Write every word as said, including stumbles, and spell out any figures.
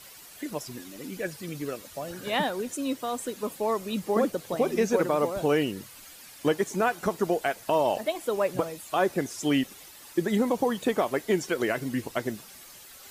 People fall asleep in a minute. You guys have seen me do it on the plane. Yeah, we've seen you fall asleep before we board what, the plane. What is it about a plane? Like, it's not comfortable at all. I think it's the white noise. I can sleep even before you take off. Like, instantly, I can be. I can